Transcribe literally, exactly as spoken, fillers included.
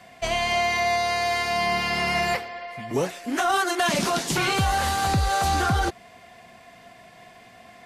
What? 너는 나의 꽃이야.